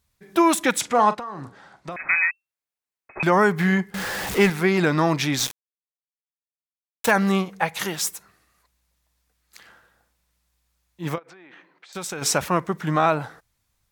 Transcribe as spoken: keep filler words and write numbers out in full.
Tout ce que tu peux entendre, dans... il a un but, élever le nom de Jésus. T'amener à Christ. Il va dire, puis ça, ça, ça fait un peu plus mal.